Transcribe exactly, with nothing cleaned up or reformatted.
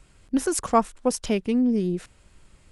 Missus Croft was taking leave.